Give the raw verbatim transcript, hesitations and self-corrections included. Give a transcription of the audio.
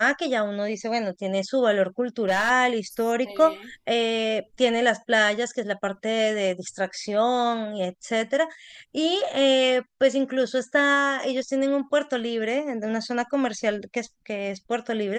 que ya uno dice, bueno, tiene su valor cultural, histórico, Sí, eh, tiene las playas, que es la parte de, de distracción, y etcétera. Y eh, pues incluso está, ellos tienen un puerto libre, en una zona comercial que es, que es Puerto Libre